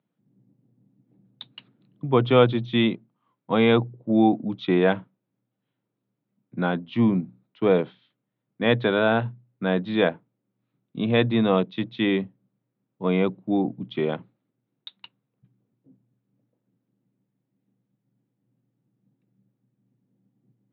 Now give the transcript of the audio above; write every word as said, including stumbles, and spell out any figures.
ụbọ̀chị ọchịchị onye kwuo uchè ya na June twelfth na-echetara Naịjirịa ihe dị n'ọchịchị onye kwuo uche ya.